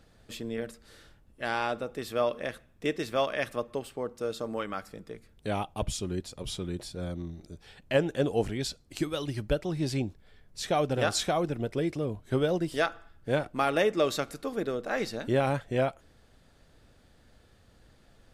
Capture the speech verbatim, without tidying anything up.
Ja, dat is wel echt, dit is wel echt wat topsport uh, zo mooi maakt, vind ik. Ja, absoluut, absoluut. Um, en, en overigens, geweldige battle gezien. Schouder aan ja. schouder met Laidlaw. Geweldig. Ja, ja. Maar Laidlaw zakte toch weer door het ijs, hè? Ja, ja.